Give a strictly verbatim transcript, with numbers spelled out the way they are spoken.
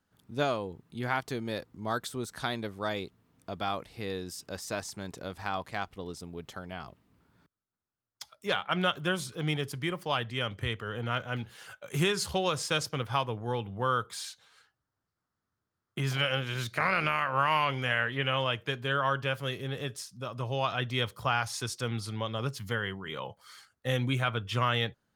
Though, you have to admit, Marx was kind of right about his assessment of how capitalism would turn out. Yeah, I'm not, there's, I mean, it's a beautiful idea on paper, and I, I'm, his whole assessment of how the world works is, is kind of not wrong there, you know, like that there are definitely, and it's the, the whole idea of class systems and whatnot, that's very real. And we have a giant